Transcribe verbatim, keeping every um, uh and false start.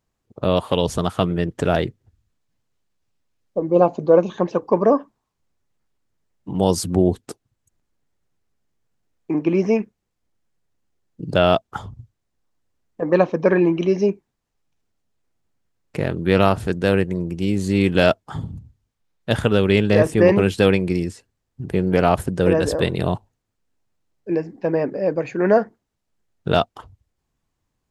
اه خلاص انا خمنت لعيب. كان بيلعب في الدوريات الخمسة الكبرى. مظبوط. إنجليزي. ده كان بيلعب في الدوري الإنجليزي. كان بيلعب في الدوري الانجليزي، لا. اخر دوريين لعب فيهم ما الأسباني. كانوش دوري انجليزي. كان بيلعب في الدوري الأ- الاسباني اه. الأس- تمام، آه، برشلونة. لا.